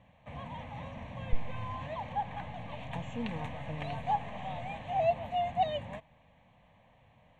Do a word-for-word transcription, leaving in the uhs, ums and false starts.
Афина.